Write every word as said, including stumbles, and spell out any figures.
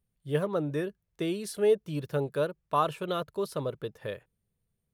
यह मंदिर तेईसवें तीर्थंकर पार्श्वनाथ को समर्पित है।